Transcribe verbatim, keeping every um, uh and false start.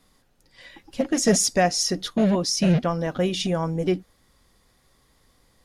Quelques espèces se trouvent aussi dans les régions méditerranéennes.